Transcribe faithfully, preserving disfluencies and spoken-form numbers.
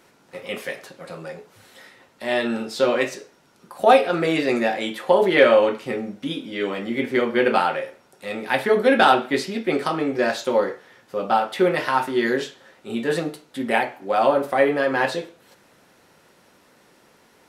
an infant or something. And so it's quite amazing that a twelve year old can beat you and you can feel good about it. And I feel good about it because he's been coming to that store for about two and a half years and he doesn't do that well in Friday Night Magic.